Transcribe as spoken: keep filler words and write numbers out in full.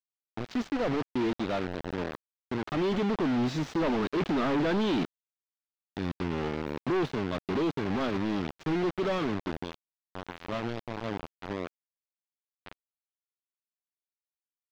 西巣鴨っていう駅があるんだけど、その上池袋の西巣鴨の駅の間に、えっと、ローソンがあって、ローソンの前に、戦国ラーメンっていうね、ラーメン屋さんがあるんですけど、